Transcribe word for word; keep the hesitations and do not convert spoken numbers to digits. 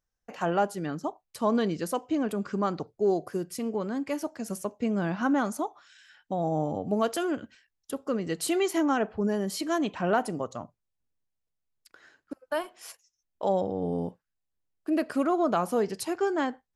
달라지면서 저는 이제 서핑을 좀 그만뒀고 그 친구는 계속해서 서핑을 하면서 어 뭔가 좀 조금 이제 취미 생활을 보내는 시간이 달라진 거죠. 근데 어 근데 그러고 나서 이제 최근에